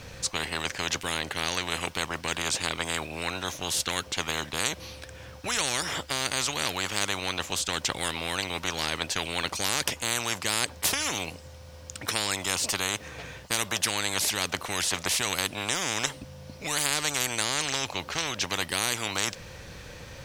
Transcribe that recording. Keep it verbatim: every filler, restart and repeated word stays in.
Square here with Coach Brian Colley. We hope everybody is having a wonderful start to their day. We are uh, as well. We've had a wonderful start to our morning. We'll be live until one o'clock, and we've got two calling guests today that'll be joining us throughout the course of the show. At noon, we're having a non-local coach, but a guy who made